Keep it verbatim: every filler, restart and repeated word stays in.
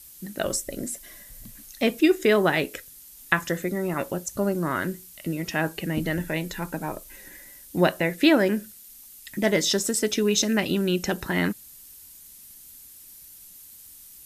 those things. If you feel like after figuring out what's going on and your child can identify and talk about what they're feeling, that it's just a situation that you need to plan